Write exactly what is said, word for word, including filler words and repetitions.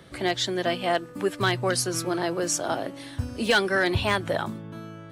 connection that I had with my horses when I was uh, younger and had them.